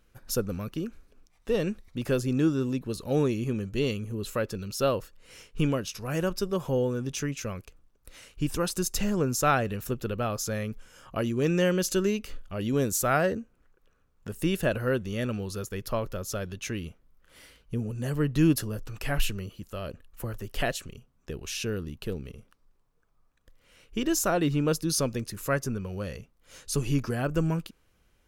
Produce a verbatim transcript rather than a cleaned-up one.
said the monkey. Then, because he knew the leak was only a human being who was frightened himself, he marched right up to the hole in the tree trunk. He thrust his tail inside and flipped it about, saying, "Are you in there, Mister Leak? Are you inside?" The thief had heard the animals as they talked outside the tree. "It will never do to let them capture me," he thought, "for if they catch me, they will surely kill me." He decided he must do something to frighten them away, so he grabbed the monkey